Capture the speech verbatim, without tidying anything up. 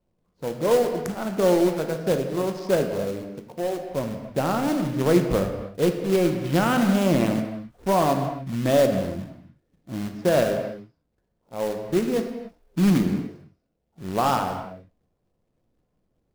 So go, it kind of goes, like I said, it's a little segue. It's a quote from Don Draper, a k a. John Hamm from Mad Men. And it says, our biggest fears lie